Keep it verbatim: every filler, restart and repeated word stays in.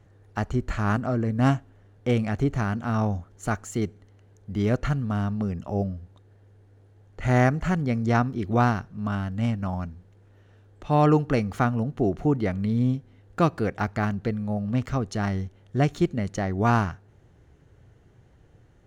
อธิษฐานเอาเลยนะเองอธิษฐานเอาศักดิ์สิทธิ์เดี๋ยวท่านมาหมื่นองค์แถมท่านยังย้ำอีกว่ามาแน่นอนพอลุงเปล่งฟังหลวงปู่พูดอย่างนี้ก็เกิดอาการเป็นงงไม่เข้าใจและคิดในใจว่า